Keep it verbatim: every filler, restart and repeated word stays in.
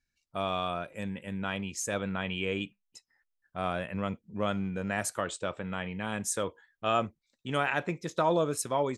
uh, in, in ninety-seven, ninety-eight, uh, and run, run the NASCAR stuff in ninety-nine. So, um, you know, I think just all of us have always